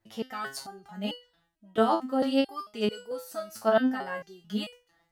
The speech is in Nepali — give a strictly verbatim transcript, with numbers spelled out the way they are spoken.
लेखेका छन् भने डब गरिएको तेलुगु संस्करणका लागि गीत